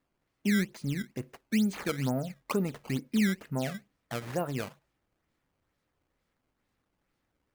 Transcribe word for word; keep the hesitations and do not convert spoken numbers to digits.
Unity est initialement connecté uniquement à Zarya.